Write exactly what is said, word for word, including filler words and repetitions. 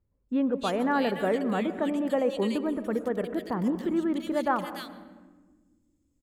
இங்கு பயனாளர்கள் மடிக்கணினிகளை கொண்டு வந்து படிப்பதற்கு தனி பிரிவு இருக்கிறதாம்.